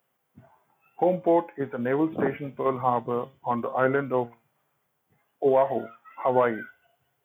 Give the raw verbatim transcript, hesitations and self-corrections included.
Home port is the naval station Pearl Harbor on the island of Oahu, Hawaii.